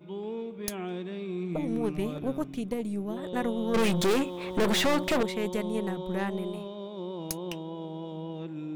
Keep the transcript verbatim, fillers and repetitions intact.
umuthi gugutinda riua na rũhuho rũingĩ na gũcoke gũcenjanie na mbura nene.